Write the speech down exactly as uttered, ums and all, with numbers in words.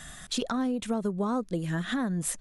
She eyed rather wildly her hands,